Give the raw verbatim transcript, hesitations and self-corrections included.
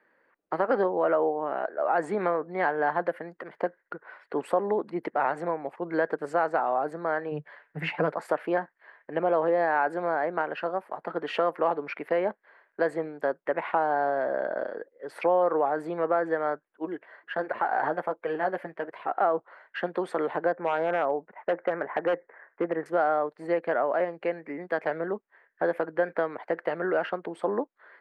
اعتقد هو لو لو عزيمه مبنيه على هدف ان انت محتاج توصل له، دي تبقى عزيمه المفروض لا تتزعزع، او عزيمه يعني مفيش حاجه تاثر فيها. انما لو هي عزيمه قايمه على شغف، اعتقد الشغف لوحده مش كفايه، لازم تتبعها اصرار وعزيمه بقى زي ما تقول، عشان تحقق هدفك. الهدف انت بتحققه عشان توصل لحاجات معينه، او بتحتاج تعمل حاجات، تدرس بقى او تذاكر او ايا كان اللي انت هتعمله. هدفك ده انت محتاج تعمله إيه عشان توصل له.